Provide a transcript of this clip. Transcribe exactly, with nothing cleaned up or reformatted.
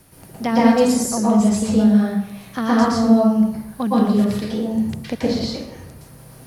Damit ist es um das Thema Atmung und Luft gehen. Bitte schön.